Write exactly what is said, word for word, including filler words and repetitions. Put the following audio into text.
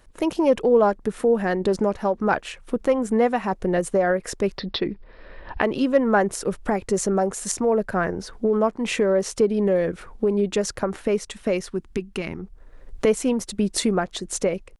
Thinking it all out beforehand does not help much, for things never happen as they are expected to, and even months of practice amongst the smaller kinds will not ensure a steady nerve when you just come face to face with big game. There seems to be too much at stake.